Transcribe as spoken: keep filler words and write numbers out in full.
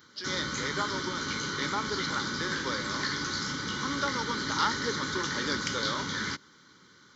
중에 네 단옥은 내 마음대로 잘 안 되는 거예요. 한 단옥은 나한테 전적으로 달려 있어요.